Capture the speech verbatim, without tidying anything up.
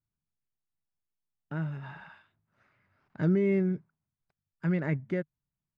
Uh, I mean, I mean, I get.